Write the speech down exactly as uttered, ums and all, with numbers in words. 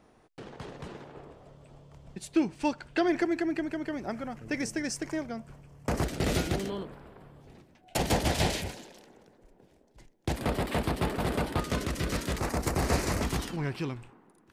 It's two. Fuck. Come in, come in, come in, come in, come in, come in. I'm gonna take this, take this, take nail gun. No, no, no. Oh my god, kill him.